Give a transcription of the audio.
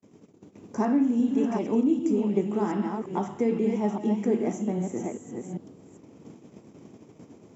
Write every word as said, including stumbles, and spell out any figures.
Currently, they can only claim the grant after they have incurred expenses.